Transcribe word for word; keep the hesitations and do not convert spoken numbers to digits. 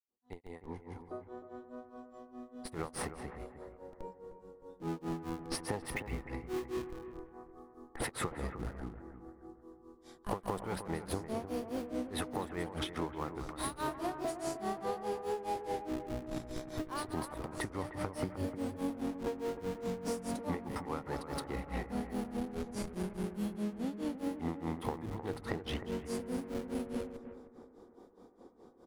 et à nous se lancer, s'inspirer, faire soi-même, reconstruire cette maison et se construire chaque jour loin de possible. C'est une histoire toujours plus facile, mais pouvoir être fier. Nous montrons notre énergie.